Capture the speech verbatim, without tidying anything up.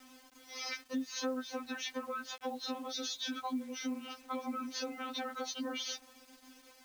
Its service foundation provides full services to the conventional governments and military customers.